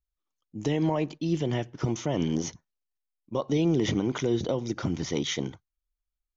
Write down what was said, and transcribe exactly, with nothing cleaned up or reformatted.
They might even have become friends, but the Englishman closed off the conversation.